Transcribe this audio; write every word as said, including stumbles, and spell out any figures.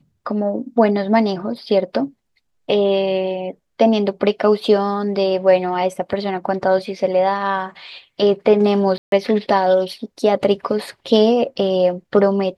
como buenos manejos, ¿cierto? Eh, teniendo precaución de, bueno, a esta persona cuánta dosis se le da, eh, tenemos resultados psiquiátricos que eh, prometen